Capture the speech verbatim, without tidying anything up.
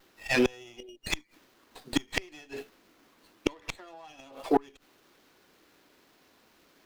and they defeated North Carolina forty